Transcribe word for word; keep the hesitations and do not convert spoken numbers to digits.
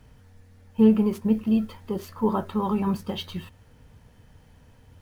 Hilgen ist Mitglied des Kuratoriums der Stiftung.